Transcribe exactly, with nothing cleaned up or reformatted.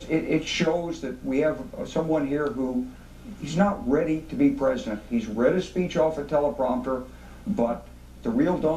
It, it shows that we have someone here who, he's not ready to be president. He's read a speech off a teleprompter, but the real Donald